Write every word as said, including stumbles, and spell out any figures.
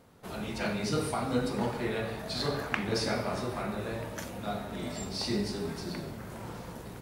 啊，你讲你是凡人怎么可以呢？就说你的想法是凡人呢，那你已经限制你自己。